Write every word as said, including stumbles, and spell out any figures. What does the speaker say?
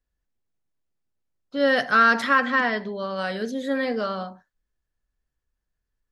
对啊，差太多了，尤其是那个。